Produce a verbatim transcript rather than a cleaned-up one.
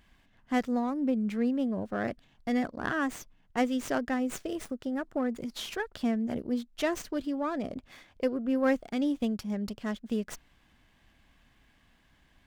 had long been dreaming over it, and at last, as he saw Guy's face looking upwards, it struck him that it was just what he wanted. It would be worth anything to him to catch the ex-